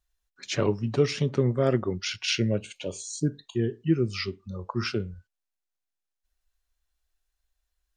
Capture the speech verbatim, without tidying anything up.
Chciał widocznie tą wargą przytrzymać wczas sypkie i rozrzutne okruszyny.